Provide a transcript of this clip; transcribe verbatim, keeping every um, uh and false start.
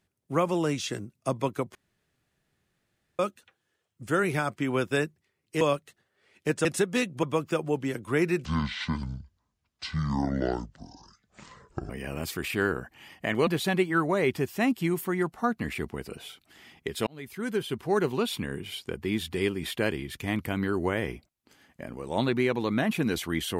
Revelation, a book of book. Very happy with it. Book. It's a, it's a big book that will be a great addition to your library. Oh, yeah, that's for sure. And we'll just send it your way to thank you for your partnership with us. It's only through the support of listeners that these daily studies can come your way. And we'll only be able to mention this resource